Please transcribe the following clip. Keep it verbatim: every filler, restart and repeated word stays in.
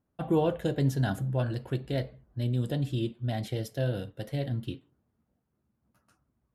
พอตโรดเคยเป็นสนามฟุตบอลและคริกเก็ตในนิวตันฮีทแมนเชสเตอร์ประเทศอังกฤษ